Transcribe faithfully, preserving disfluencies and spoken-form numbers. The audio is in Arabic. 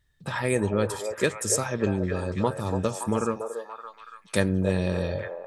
ده حاجة دلوقتي افتكرت صاحب المطعم ده في مرة كان